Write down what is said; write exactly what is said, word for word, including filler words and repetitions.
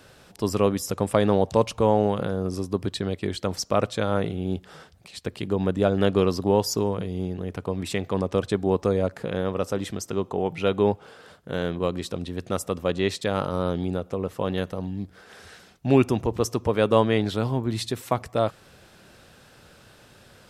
to zrobić z taką fajną otoczką, ze zdobyciem jakiegoś tam wsparcia i jakiegoś takiego medialnego rozgłosu. I, no i taką wisienką na torcie było to, jak wracaliśmy z tego Kołobrzegu. Była gdzieś tam dziewiętnasta dwadzieścia, a mi na telefonie tam multum po prostu powiadomień, że o, byliście w faktach.